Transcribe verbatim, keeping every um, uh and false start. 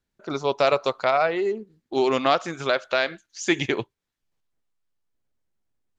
que eles voltaram a tocar e o Not in This Lifetime seguiu.